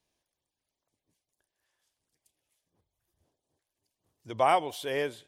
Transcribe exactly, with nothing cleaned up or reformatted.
The Bible says